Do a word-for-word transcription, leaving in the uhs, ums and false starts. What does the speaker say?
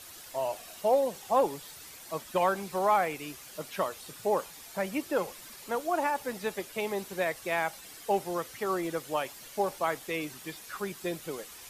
a whole host of garden variety of chart support. How you doing? Now, what happens if it came into that gap over a period of like four or five days and just creeped into it?